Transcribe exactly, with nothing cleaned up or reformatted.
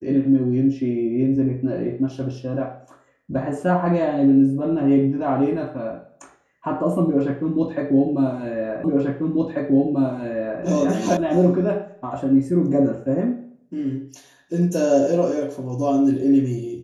يرمي ويمشي ينزل يتن يتمشى بالشارع، باحسّها حاجة يعني بالنسبة لنا هي جديدة علينا، ف حتى أصلًا بيبقى شكلهم مضحك وهُم بيبقى شكلهم مضحك وهُم آه، دي يعني إحنا حقيقة. بنعمله كده عشان يثيروا الجدل، فاهم؟ إمم، أنت إيه رأيك في موضوع إن الأنمي